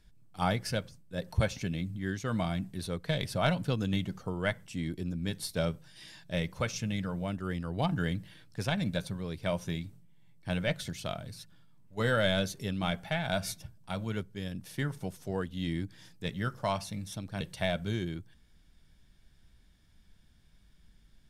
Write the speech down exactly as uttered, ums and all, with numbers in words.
I accept that questioning, yours or mine, is okay. So I don't feel the need to correct you in the midst of a questioning or wondering or wondering, because I think that's a really healthy kind of exercise. Whereas in my past, I would have been fearful for you that you're crossing some kind of taboo